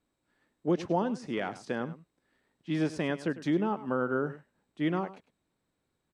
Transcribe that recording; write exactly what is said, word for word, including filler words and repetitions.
Which ones? He asked him. Jesus answered, do not murder, do not